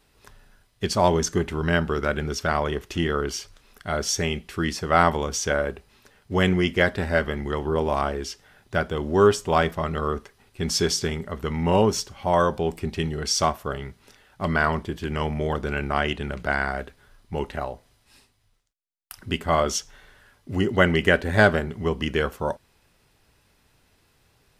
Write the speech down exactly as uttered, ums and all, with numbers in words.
It's always good to remember that in this valley of tears, as Saint Teresa of Avila said, when we get to heaven, we'll realize that the worst life on earth, consisting of the most horrible continuous suffering, amounted to no more than a night in a bad motel. Because we, when we get to heaven, we'll be there for